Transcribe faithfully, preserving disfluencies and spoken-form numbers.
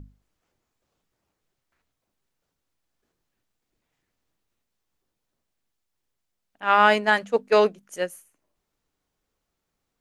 Aynen çok yol gideceğiz.